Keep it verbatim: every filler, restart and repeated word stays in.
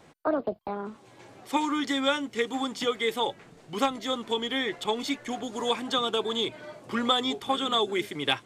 어렵겠죠. 서울을 제외한 대부분 지역에서 무상지원 범위를 정식 교복으로 한정하다 보니 불만이 터져나오고 있습니다.